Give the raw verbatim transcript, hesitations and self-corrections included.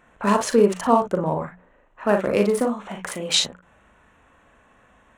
Perhaps we have taught them more. However, it is all vexation.